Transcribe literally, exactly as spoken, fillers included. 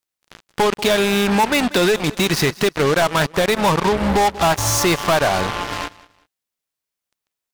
porque al momento de emitirse este programa estaremos rumbo a Sefarad.